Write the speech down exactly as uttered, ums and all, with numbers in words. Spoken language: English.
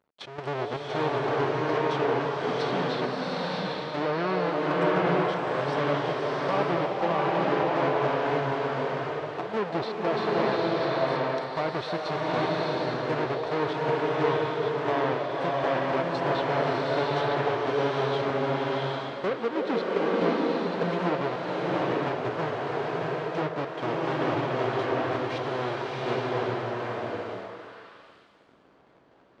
Discuss five or six of them over the course of the year about football points this one and coaches and what Let, let me just let me jump into it.